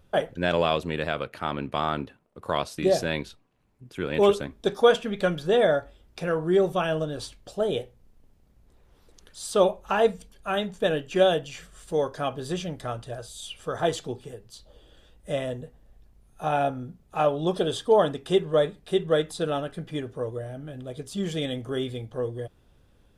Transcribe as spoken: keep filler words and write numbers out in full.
Right. And that allows me to have a common bond across these yeah. things. It's really interesting. Well, the question becomes there, can a real violinist play it? So I've, I've been a judge for composition contests for high school kids. And um, I'll look at a score and the kid, write, kid writes it on a computer program. And like it's usually an engraving program.